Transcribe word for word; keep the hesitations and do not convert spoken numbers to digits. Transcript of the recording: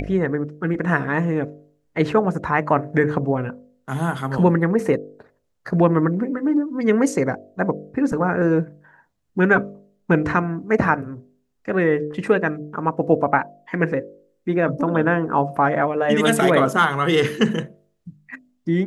พี่เนี่ยมันมันมีปัญหาคือแบบไอ้ช่วงวันสุดท้ายก่อนเดินขบวนอะอ่าครับผมขบวนมันยังไม่เสร็จขบวนมันมันไม่ไม่ไม่ไม่ยังไม่เสร็จอะแล้วแบบพี่รู้สึกว่าเออเหมือนแบบเหมือนทำไม่ทันก็เลยช่วยๆกันเอามาโปะโปะปะปะให้มันเสร็จพี่ก็แบบต้องไปนั่งเอาไฟล์เอาอะไรพี่นี่ก็สายมาช่วยก่อสร้างเนาะพี่จริง